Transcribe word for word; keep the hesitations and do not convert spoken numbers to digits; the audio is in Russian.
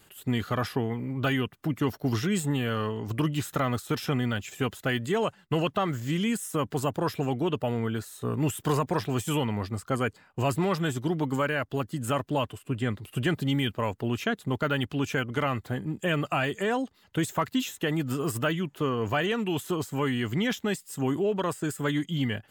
и хорошо дает путевку в жизни. В других странах совершенно иначе все обстоит дело. Но вот там ввели с позапрошлого года, по-моему, или с, ну, с позапрошлого сезона, можно сказать, возможность, грубо говоря, платить зарплату студентам. Студенты не имеют права получать, но когда они получают грант эн ай эл, то есть фактически они сдают в аренду свою внешность, свой образ и свое имя.